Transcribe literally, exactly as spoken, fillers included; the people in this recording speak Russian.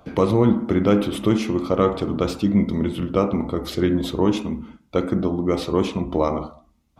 позволит придать устойчивый характер достигнутым результатам как в среднесрочном, так и долгосрочном планах.